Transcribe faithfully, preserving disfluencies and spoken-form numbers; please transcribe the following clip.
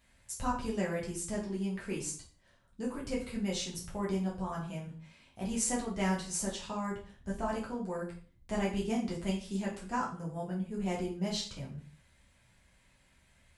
His popularity steadily increased. Lucrative commissions poured in upon him, and he settled down to such hard, methodical work that I began to think he had forgotten the woman who had enmeshed him.